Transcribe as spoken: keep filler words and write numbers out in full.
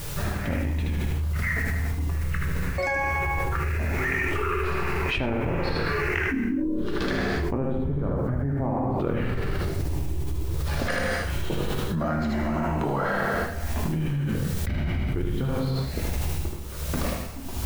Shadows. What I just picked up, maybe probably. Reminds me of my own boy. Yeah, but it does.